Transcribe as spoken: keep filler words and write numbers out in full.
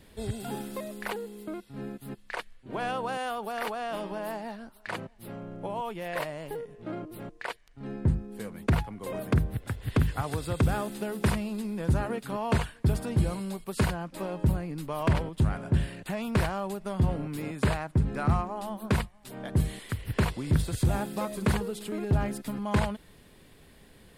Well, well, well, well, well. Oh, yeah. Feel me? Come go with me. I was about thirteen, as I recall, just a young whippersnapper playing ball, trying to hang out with the homies after dark. We used to slap box until the street lights come on.